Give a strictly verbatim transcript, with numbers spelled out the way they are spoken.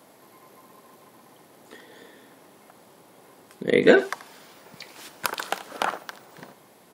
There you go.